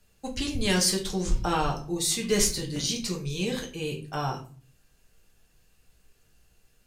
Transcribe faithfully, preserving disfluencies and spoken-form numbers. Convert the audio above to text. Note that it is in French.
Koupilnia se trouve à au sud-est de Jytomyr et à